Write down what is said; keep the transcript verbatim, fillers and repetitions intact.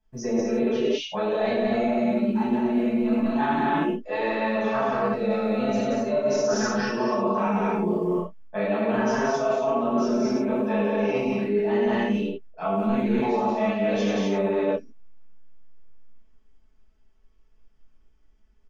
زي الزمالك ولا اي نادي اي نادي يكون يعني آه، حابب آه، ينزل السادس ما ياخدش اللقب بتاع البطوله. آه، لو انا هسألك سؤال فرضا مثلا زي ما انت تحب ان نادي او من وجهه نظرك يعني بلاش اهلاويه.